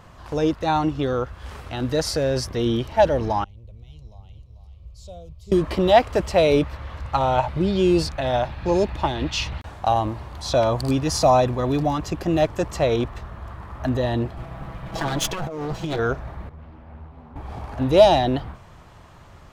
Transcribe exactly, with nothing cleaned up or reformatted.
plate down here, and this is the header line, the main line. So to connect the tape, uh, we use a little punch. Um, so we decide where we want to connect the tape, and then punch the hole here, and then